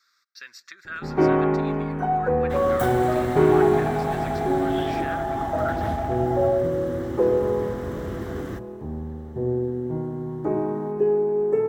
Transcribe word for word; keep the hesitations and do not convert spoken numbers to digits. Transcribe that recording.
Since two thousand seventeen, the award-winning Dark Routine podcast has explored the shadowy corners